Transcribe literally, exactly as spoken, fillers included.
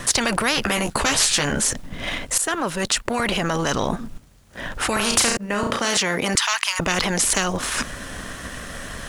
asked him a great many questions, some of which bored him a little, for he took no pleasure in talking about himself.